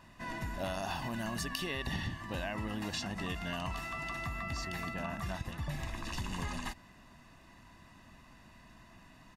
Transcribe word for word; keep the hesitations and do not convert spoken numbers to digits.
uh, when I was a kid, but I really wish I did now. See, we got nothing. Just keep moving.